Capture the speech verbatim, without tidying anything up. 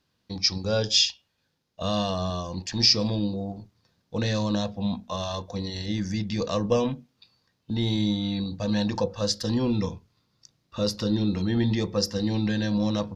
mchungaji, uh, mtumishi wa Mungu unayeona hapo uh, kwenye hii video album ni pameandikwa Pastor Nyundo. Pastor Nyundo, mimi ndio Pastor Nyundo unayemuona hapo